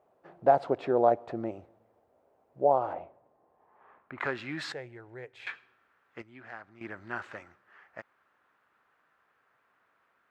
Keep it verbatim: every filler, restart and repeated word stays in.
That's what you're like to me. Why? Because you say you're rich and you have need of nothing.